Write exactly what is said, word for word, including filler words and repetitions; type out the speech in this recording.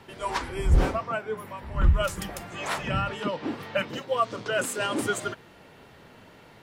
You know what it is, man. I'm right here with my boy Rusty from D C Audio. If you want the best sound system